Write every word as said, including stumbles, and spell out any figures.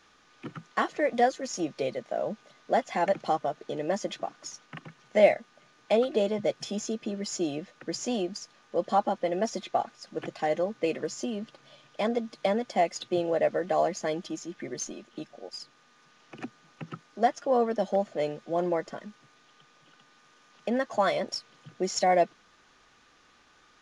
After it does receive data, though, let's have it pop up in a message box. There, any data that T C P receive receives will pop up in a message box with the title, data received, and the, and the text being whatever dollar sign T C P receive equals. Let's go over the whole thing one more time. In the client, we start up